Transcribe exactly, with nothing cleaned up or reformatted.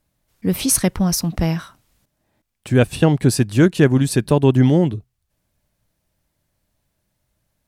Le fils répond à son père. Tu affirmes que c'est Dieu qui a voulu cet ordre du monde ?